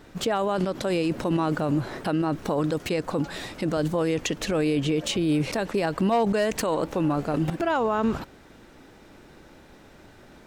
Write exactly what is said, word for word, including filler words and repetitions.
działa, no to jej pomagam. Tam ma pod opieką chyba dwoje czy troje dzieci i tak jak mogę, to pomagam. Brałam.